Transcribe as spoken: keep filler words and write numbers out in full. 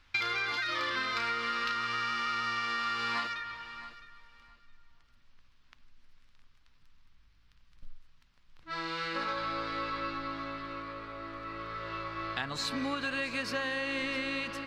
En als moeder gezegd